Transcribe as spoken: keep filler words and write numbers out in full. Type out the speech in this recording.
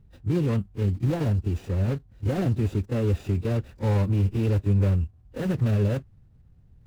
bírjon egy jelentéssel, jelentőségteljességgel a mi életünkben. Ezek mellett